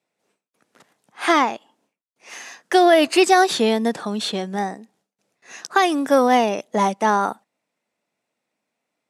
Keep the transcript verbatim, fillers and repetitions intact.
嗨，各位之江学园的同学们，欢迎各位来到